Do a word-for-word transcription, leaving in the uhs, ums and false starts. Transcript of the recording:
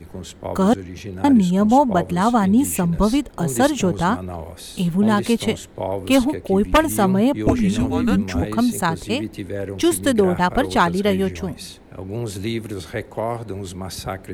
કરના નિયમો બદલાવાની સંભવિત અસર જોતા એવું લાગે છે કે હું કોઈ પણ સમયે પૂર્ણ જોખમ સાથે ચુસ્ત દોરડા પર ચાલી રહ્યો છું.